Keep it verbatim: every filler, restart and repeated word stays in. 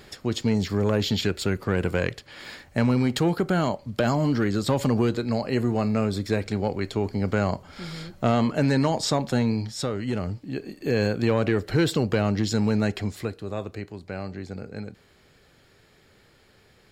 which means relationships are a creative act. And when we talk about boundaries, it's often a word that not everyone knows exactly what we're talking about. Mm-hmm. Um, and they're not something, so, you know, uh, the idea of personal boundaries and when they conflict with other people's boundaries and it, and it